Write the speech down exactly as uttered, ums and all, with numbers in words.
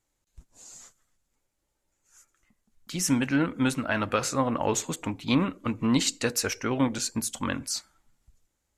Diese Mittel müssen einer besseren Ausrüstung dienen und nicht der Zerstörung des Instruments.